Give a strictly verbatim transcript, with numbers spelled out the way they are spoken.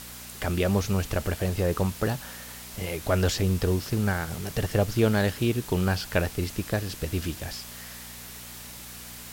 cambiamos nuestra preferencia de compra eh, cuando se introduce una, una tercera opción a elegir con unas características específicas.